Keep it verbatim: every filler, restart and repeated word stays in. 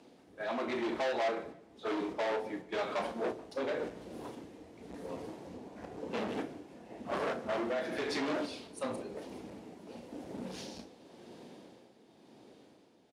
Okay, I'm going to give you a call light so you can call if you get uncomfortable. Okay. All right, I'll be back in fifteen minutes. Sounds good.